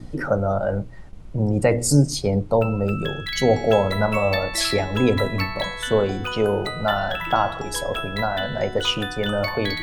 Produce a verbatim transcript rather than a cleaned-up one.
可能你在之前都没有做过那么强烈的运动，所以就那大腿、小腿那那一个区间呢会